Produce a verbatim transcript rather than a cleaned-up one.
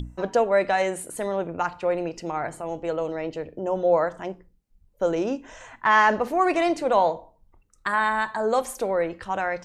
But don't worry guys, Simran will be back joining me tomorrow, so I won't be a Lone Ranger no more, thankfully. Um, before we get into it all, uh, a love story caught our attention.